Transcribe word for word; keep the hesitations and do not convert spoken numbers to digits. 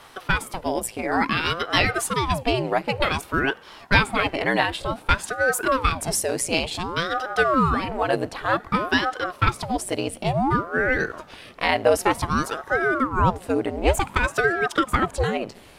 festivals here, and uh, the city is being recognized for it. Last night, the International Festivals and Events Association named Des Moines one of the top event and festival cities in the world. And those festivals include the World Food and Music Festival, which kicks off tonight.